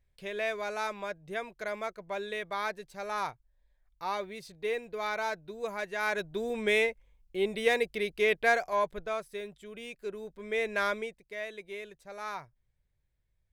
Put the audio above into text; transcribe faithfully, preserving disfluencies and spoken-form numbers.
खेलयवला मध्यम क्रमक बल्लेबाज छलाह आ विस्डेन द्वारा दू हजार दूमे इण्डियन क्रिकेटर ऑफ द सेञ्चुरीक रूपमे नामित कयल गेल छलाह।